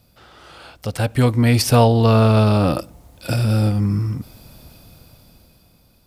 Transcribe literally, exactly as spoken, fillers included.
Dat heb je ook meestal... Uh, um,